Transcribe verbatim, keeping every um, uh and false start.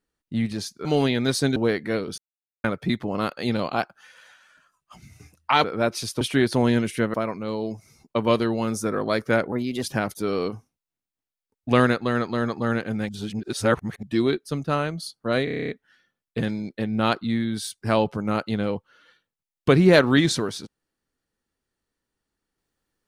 You just, I'm only in this end of the way it goes kind of people. And I, you know, I, I, that's just the industry. It's the only industry I don't know of other ones that are like that, where you just have to learn it, learn it, learn it, learn it. And then just do it sometimes. Right. And, and not use help or not, you know, but he had resources.